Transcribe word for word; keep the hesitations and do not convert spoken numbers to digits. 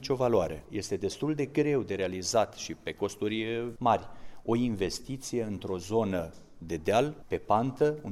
nicio valoare. Este destul de greu de realizat și pe costuri mari o investiție într-o zonă de deal, pe pantă,